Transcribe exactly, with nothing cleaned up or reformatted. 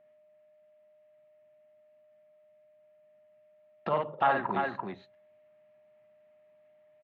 Top Alquist.